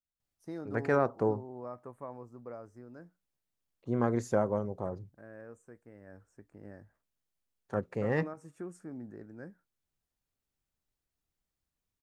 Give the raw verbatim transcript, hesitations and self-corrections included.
Sim, o Daquele ator do o ator famoso do Brasil, né? que emagreceu agora, no caso. É, eu sei quem é, eu sei quem é. Sabe quem Só que eu não é? assisti os filmes dele, né?